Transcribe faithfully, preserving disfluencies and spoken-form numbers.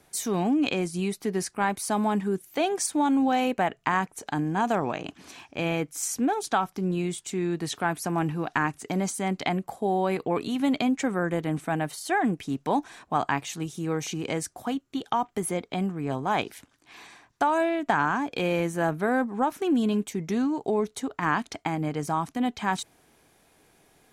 숭 is used to describe someone who thinks one way but acts another way. It's most often used to describe someone who acts innocent and coy or even introverted in front of certain people, while actually he or she is quite the opposite in real life. 떨다 is a verb roughly meaning to do or to act, and it is often attached